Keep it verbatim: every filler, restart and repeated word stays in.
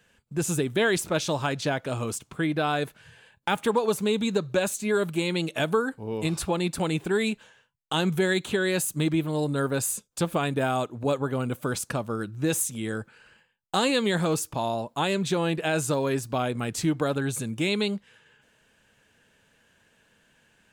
This is a very special Hijack a Host pre-dive. After what was maybe the best year of gaming ever Ooh. in twenty twenty-three, I'm very curious, maybe even a little nervous to find out what we're going to first cover this year. I am your host, Paul. I am joined, as always, by my two brothers in gaming.